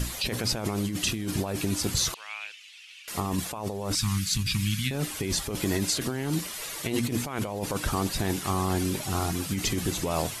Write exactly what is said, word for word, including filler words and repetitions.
Check us out on YouTube, like and subscribe. Um, follow us on social media, Facebook and Instagram. And you can find all of our content on um, YouTube as well.